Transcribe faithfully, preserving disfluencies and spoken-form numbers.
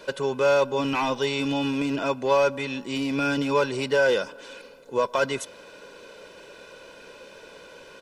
باب عظيم من أبواب الإيمان والهداية وقد